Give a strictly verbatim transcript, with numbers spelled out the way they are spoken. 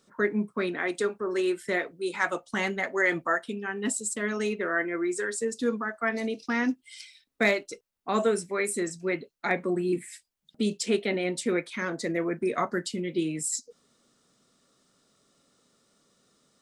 important point. I don't believe that we have a plan that we're embarking on necessarily. There are no resources to embark on any plan, but all those voices would, I believe, be taken into account, and there would be opportunities